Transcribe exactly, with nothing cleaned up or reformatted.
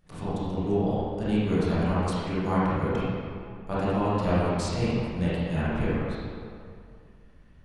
Before the law, the Negroes had an undisputed right to vote, but they voluntarily abstained from making their appearance.